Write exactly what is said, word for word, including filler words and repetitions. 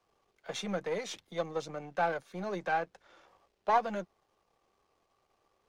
Així mateix, i amb l'esmentada finalitat, poden